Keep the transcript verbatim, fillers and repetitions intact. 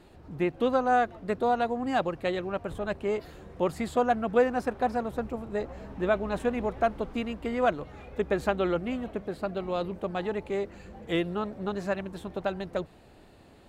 de toda la, de toda la comunidad, porque hay algunas personas que por sí solas no pueden acercarse a los centros de, de vacunación y por tanto tienen que llevarlo. Estoy pensando en los niños, estoy pensando en los adultos mayores que eh, no, no necesariamente son totalmente autónomos.